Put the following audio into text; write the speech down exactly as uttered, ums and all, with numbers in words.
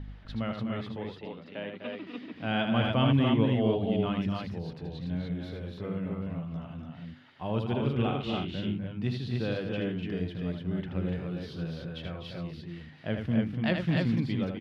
tomorrow tomorrow sports team. Okay. Uh, my family were all United supporters. You know, it was uh, growing up around that. And, and I was a bit of a black sheep, and, and this is uh, during the days when like Ruud Gullit was uh, Chelsea. Everything, everything, everything seemed to be like